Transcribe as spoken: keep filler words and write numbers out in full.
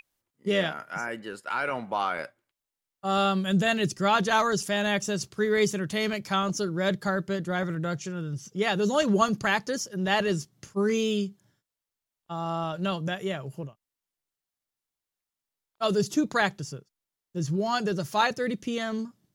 Yeah. yeah. I just, I don't buy it. Um, and then it's garage hours, fan access, pre-race entertainment, concert, red carpet, driver introduction. And yeah, there's only one practice, and that is pre. Uh, no, that yeah. Hold on. Oh, there's two practices. There's one. There's a five thirty p.m.